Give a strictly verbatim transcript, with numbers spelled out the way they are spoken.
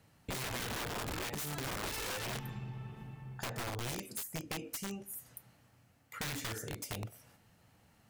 I believe it's the eighteenth. Pretty sure it's eighteenth.